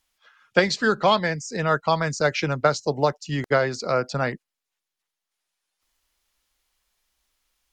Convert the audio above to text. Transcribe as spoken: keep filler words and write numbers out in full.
Thanks for your comments in our comment section, and best of luck to you guys uh, tonight.